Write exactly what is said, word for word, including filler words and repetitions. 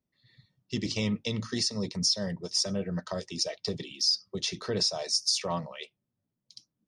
He became increasingly concerned with Senator McCarthy's activities, which he criticized strongly.